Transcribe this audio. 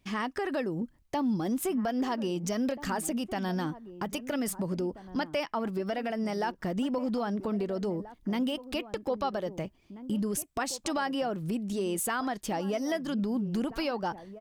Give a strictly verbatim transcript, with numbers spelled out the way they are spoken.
ಹ್ಯಾಕರ್ಗಳು ತಮ್ ಮನ್ಸಿಗ್ ಬಂದ್ಹಾಗೆ ಜನ್ರ ಖಾಸಗಿತನನ ಅತಿಕ್ರಮಿಸ್ಬಹುದು ಮತ್ತೆ ಅವ್ರ ವಿವರಗಳನ್ನೆಲ್ಲ ಕದೀಬಹುದು ಅನ್ಕೊಂಡಿರೋದು ನಂಗೆ ಕೆಟ್ಟ ಕೋಪ ಬರುತ್ತೆ. ಇದು ಸ್ಪಷ್ಟವಾಗಿ ಅವ್ರ ವಿದ್ಯೆ, ಸಾಮರ್ಥ್ಯ ಎಲ್ಲದ್ರದ್ದೂ ದುರುಪಯೋಗ.